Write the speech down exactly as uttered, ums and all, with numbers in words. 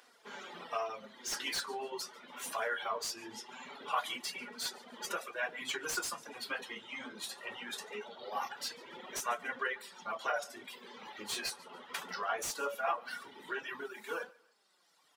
um, ski schools, firehouses, hockey teams, stuff of that nature. This is something that's meant to be used and used a lot. It's not going to break, it's not plastic. It just dries stuff out really, really good.